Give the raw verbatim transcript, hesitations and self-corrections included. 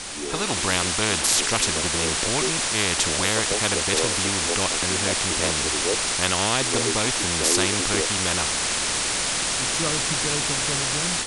The little brown bird strutted with an important air to where it had a better view of Dot and her companion, and eyed them both in the same perky manner. "Would you like to go, Dot, again?"